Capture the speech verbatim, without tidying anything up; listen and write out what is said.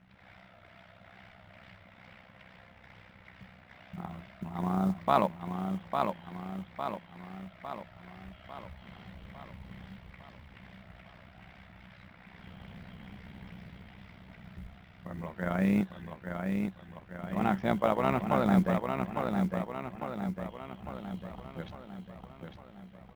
Vamos al palo, vamos al palo, vamos al palo, vamos al palo, vamos al palo, vamos al palo. Buen bloqueo ahí, buen bloqueo ahí, buen bloqueo ahí. Buena acción para ponernos por delante, para ponernos por delante, para ponernos por delante, para ponernos por delante, para ponernos por delante.